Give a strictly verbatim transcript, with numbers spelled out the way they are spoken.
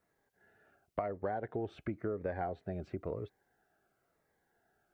by radical Speaker of the House Nancy Pelosi.